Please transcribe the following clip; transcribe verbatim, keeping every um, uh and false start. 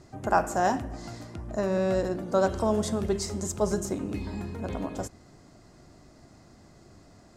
pracę. Dodatkowo musimy być dyspozycyjni. Wiadomo, czas